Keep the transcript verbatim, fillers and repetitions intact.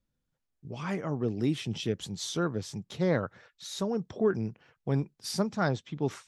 Why are relationships and service and care so important when sometimes people